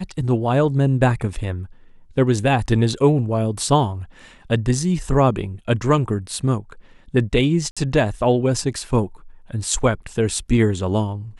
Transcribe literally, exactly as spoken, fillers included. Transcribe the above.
in the wild men back of him. There was that in his own wild song, a dizzy throbbing, a drunkard smoke, that dazed to death all Wessex folk, and swept their spears along.